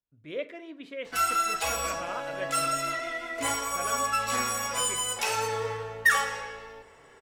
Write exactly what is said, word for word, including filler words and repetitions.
Bakery विशेषस्य पृष्ठतः आगच्छति।